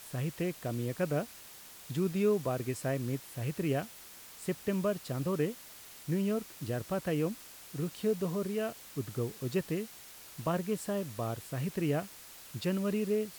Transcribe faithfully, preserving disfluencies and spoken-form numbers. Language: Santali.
ᱥᱟᱹᱦᱤᱛᱮ ᱠᱟᱹᱢᱤ ᱟᱠᱟᱫᱟ, ᱡᱩᱫᱤᱭᱳ ᱵᱟᱨᱜᱮᱥᱟᱭ ᱢᱤᱫ ᱥᱟᱹᱦᱤᱛ ᱨᱮᱭᱟᱜ ᱥᱮᱯᱴᱮᱢᱵᱚᱨ ᱪᱟᱸᱫᱳ ᱨᱮ ᱱᱤᱭᱩᱤᱭᱚᱨᱠ ᱡᱟᱨᱯᱟ ᱛᱟᱭᱚᱢ ᱨᱩᱠᱷᱤᱭᱟᱹ ᱫᱚᱦᱚ ᱨᱮᱭᱟᱜ ᱩᱫᱜᱟᱹᱣ ᱚᱡᱮᱛᱮ ᱵᱟᱨᱜᱮᱥᱟᱭ ᱵᱟᱨ ᱥᱟᱹᱦᱤᱛ ᱨᱮᱭᱟᱜ ᱡᱟᱱᱩᱣᱟᱨᱤ ᱨᱮ